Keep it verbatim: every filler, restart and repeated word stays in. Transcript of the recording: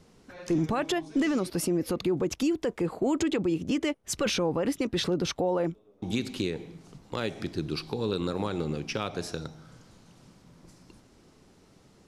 Тим паче, дев'яносто сім відсотків батьків таки хочуть, аби їх діти з першого вересня пішли до школи. Дітки мають піти до школи, нормально навчатися.